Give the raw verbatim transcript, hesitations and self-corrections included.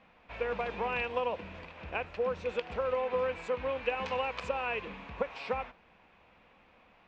There by Brian Little. That forces a turnover and some room down the left side. Quick shot.